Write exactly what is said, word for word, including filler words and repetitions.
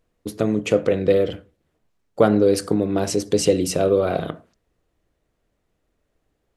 gusta mucho aprender cuando es como más especializado a